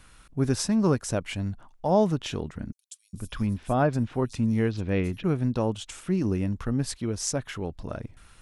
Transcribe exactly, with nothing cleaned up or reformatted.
With a single exception, all the children between five and fourteen years of age who have indulged freely in promiscuous sexual play.